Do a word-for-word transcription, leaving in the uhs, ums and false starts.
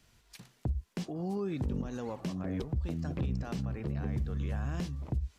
Uy, dumalawa pa kayo. Kitang-kita pa rin ni Idol yan.